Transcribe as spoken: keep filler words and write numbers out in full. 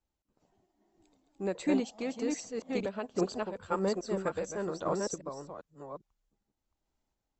Natürlich gilt es, die Behandlungsprogramme zu verbessern und auszubauen.